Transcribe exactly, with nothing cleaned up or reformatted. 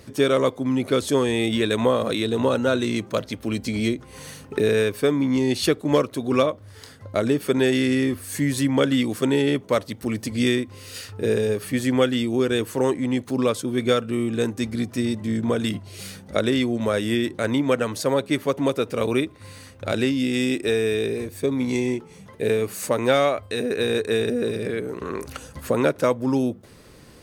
Tera la communication yɛlɛma yɛlɛma n'ale parti politique ye ɛɛ fɛn min ye Cheikh Oumar Togola ale fɛnɛ ye Fusi Mali o fɛnɛ ye parti politique ye ɛɛ Fusi Mali o yɛrɛ Front Uni pour la sauvegarde de l'intégrité du Mali ale ye o maa ye ani Madame Samake Fatoumata Traoré ale ye ɛɛ fɛn min ye ɛɛ fanga ɛɛ ɛɛ fanga taabolo